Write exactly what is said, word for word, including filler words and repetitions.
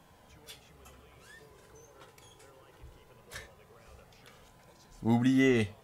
Oublié.